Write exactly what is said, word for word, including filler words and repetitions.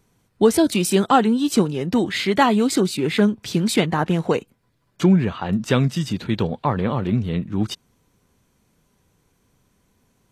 我校举行二零一九年度十大优秀学生评选答辩会。中日韩将积极推动二零二零年如期